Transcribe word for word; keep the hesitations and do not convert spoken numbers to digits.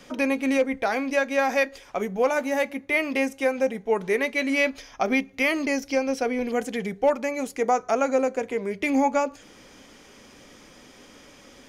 देने के लिए अभी टाइम दिया गया है। अभी बोला गया है कि टेन डेज के अंदर रिपोर्ट देने के लिए। अभी टेन डेज के अंदर सभी यूनिवर्सिटी रिपोर्ट देंगे, उसके बाद अलग अलग करके मीटिंग होगा।